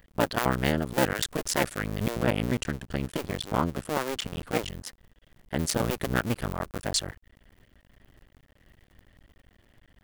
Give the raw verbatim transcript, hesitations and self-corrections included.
but our man of letters quit ciphering the new way and returned to plain figures long before reaching equations, and so he could not become our professor.